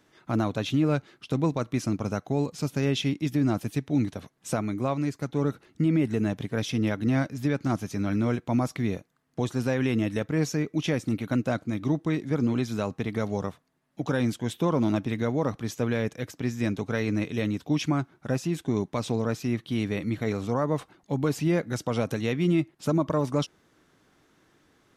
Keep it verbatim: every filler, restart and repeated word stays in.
Она уточнила, что был подписан протокол, состоящий из двенадцати пунктов, самый главный из которых – немедленное прекращение огня с девятнадцати ноль-ноль по Москве. После заявления для прессы участники контактной группы вернулись в зал переговоров. Украинскую сторону на переговорах представляет экс-президент Украины Леонид Кучма, российскую – посол России в Киеве Михаил Зурабов, ОБСЕ госпожа Тальявини, самопровозглашенная